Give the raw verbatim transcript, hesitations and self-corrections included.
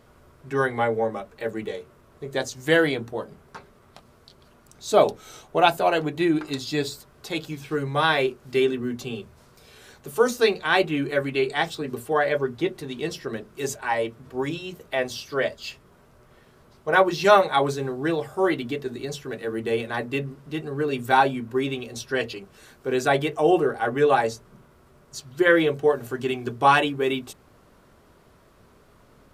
during my warm-up every day. I think that's very important. So, what I thought I would do is just take you through my daily routine. The first thing I do every day, actually before I ever get to the instrument, is I breathe and stretch. When I was young, I was in a real hurry to get to the instrument every day, and I did, didn't really value breathing and stretching. But as I get older, I realized it's very important for getting the body ready to